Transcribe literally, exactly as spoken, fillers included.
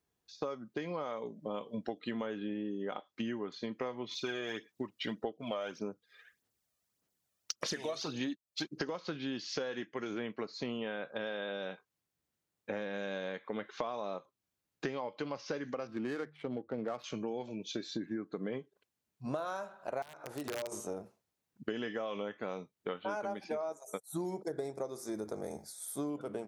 sabe, tem uma, uma, um pouquinho mais de appeal, assim, pra você curtir um pouco mais, né? Você gosta de, você gosta de série, por exemplo, assim, é, é, é, como é que fala? Tem, ó, tem uma série brasileira que chama O Cangaço Novo, não sei se você viu também. Maravilhosa. Bem legal, né, cara? Eu achei Maravilhosa, também... super bem produzida também, super bem